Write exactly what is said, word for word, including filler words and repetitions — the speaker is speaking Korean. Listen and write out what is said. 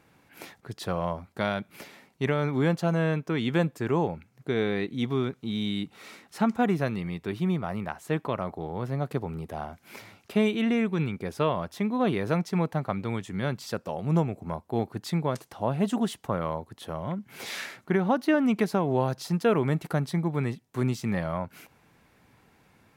그쵸. 그러니까 이런 우연찮은 또 이벤트로 그 이분 이 삼팔이사님이 또 힘이 많이 났을 거라고 생각해 봅니다. 케이 일일구님께서 친구가 예상치 못한 감동을 주면 진짜 너무너무 고맙고 그 친구한테 더 해주고 싶어요. 그쵸? 그리고 허지연님께서 와 진짜 로맨틱한 친구분이시네요.